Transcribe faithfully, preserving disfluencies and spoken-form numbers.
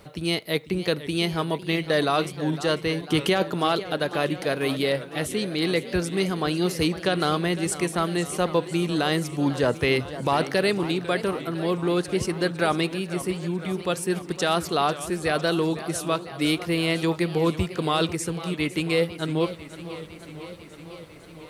Acting करती हैं, हम अपने डायलॉग्स भूल जाते हैं कि क्या कमाल अदाकारी कर रही है। ऐसे ही मेल एक्टर्स में हुमायूं सईद का नाम है जिसके सामने सब अपनी लाइंस भूल जाते हैं। बात करें मुनीब भट्ट और अनमोल बलोच के शिद्दत ड्रामे की, जिसे यूट्यूब पर सिर्फ पचास लाख से ज्यादा लोग इस वक्त देख रहे हैं, जो कि बहुत ही कमाल किस्म की रेटिंग है। अनमोल